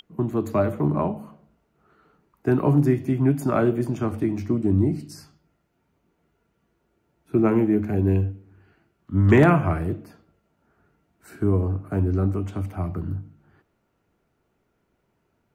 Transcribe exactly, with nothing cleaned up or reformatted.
und Verzweiflung auch. Denn offensichtlich nützen alle wissenschaftlichen Studien nichts, solange wir keine Mehrheit für eine Landwirtschaft haben,